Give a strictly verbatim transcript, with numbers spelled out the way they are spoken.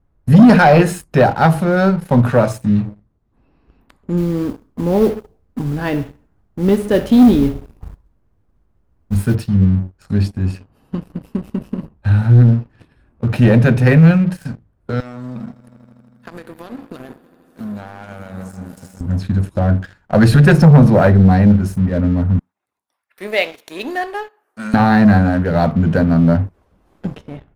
Wie heißt der Affe von Krusty? Mm, Mo... Nein. Mister Teeny. Mister Teeny, ist richtig. Okay, Entertainment. Ähm, Haben wir gewonnen? Nein. Nein, nein, das sind, das sind ganz viele Fragen. Aber ich würde jetzt noch mal so Allgemeinwissen gerne machen. Spielen wir eigentlich gegeneinander? Nein, nein, nein, wir raten miteinander. Okay.